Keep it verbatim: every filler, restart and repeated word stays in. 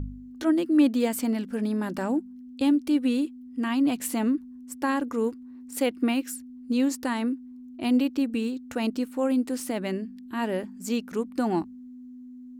Electronic media चेनेलफोरनि मादाव MTV, nine XM, star group, set makes, news time, NDTV टुइन्टिफ'र into seven आरो जि group दङ।